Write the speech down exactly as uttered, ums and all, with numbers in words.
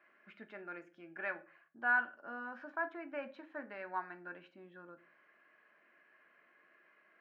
Nu știu ce-mi doresc, e greu, dar uh, să-ți faci o idee, ce fel de oameni dorești în jurul